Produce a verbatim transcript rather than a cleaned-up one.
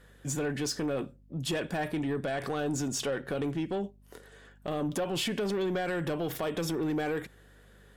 Is that are just gonna jetpack into your backlines and start cutting people. Um, double shoot doesn't really matter. Double fight doesn't really matter.